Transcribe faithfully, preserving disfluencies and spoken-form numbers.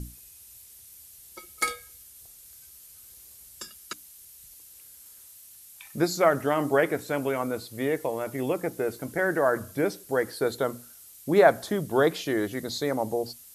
This is our drum brake assembly on this vehicle, and if you look at this, compared to our disc brake system, we have two brake shoes. You can see them on both